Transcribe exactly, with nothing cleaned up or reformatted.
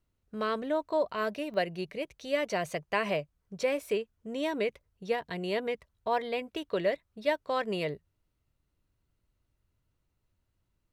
मामलों को आगे वर्गीकृत किया जा सकता है, जैसे नियमित या अनियमित और लेंटिकुलर या कॉर्नियल।